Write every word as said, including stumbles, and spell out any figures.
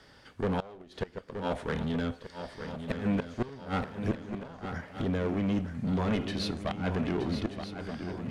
we're going to always take up an offering, you know, and that's really not who we are. You know, we need money to survive and do what we do.